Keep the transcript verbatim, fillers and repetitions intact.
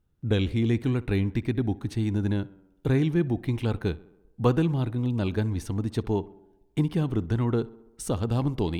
ഡൽഹിയിലേക്കുള്ള train ticket book ചെയ്യുന്നതിന് railway booking clerk ബദൽ മാർഗ്ഗങ്ങൾ നൽകാൻ വിസമ്മതിച്ചപ്പോ എനിക്ക് ആ വൃദ്ധനോട് സഹതാപം തോന്നി.